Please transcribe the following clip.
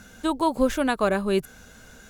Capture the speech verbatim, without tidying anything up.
যোগ্য ঘোষণা করা হয়েছে।